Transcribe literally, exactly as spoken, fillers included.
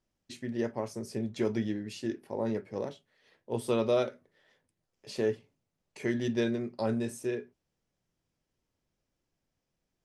işbirliği yaparsan seni cadı gibi bir şey falan yapıyorlar. O sırada şey köy liderinin annesi